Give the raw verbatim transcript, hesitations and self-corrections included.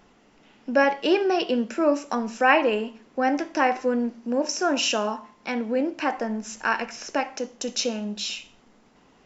But it may improve on Friday when the typhoon moves onshore and wind patterns are expected to change.